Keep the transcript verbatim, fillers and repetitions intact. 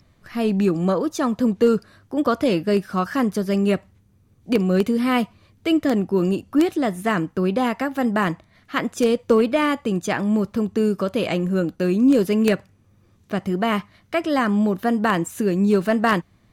hay biểu mẫu trong thông tư cũng có thể gây khó khăn cho doanh nghiệp. Điểm mới thứ hai, tinh thần của nghị quyết là giảm tối đa các văn bản, hạn chế tối đa tình trạng một thông tư có thể ảnh hưởng tới nhiều doanh nghiệp. Và thứ ba, cách làm một văn bản sửa nhiều văn bản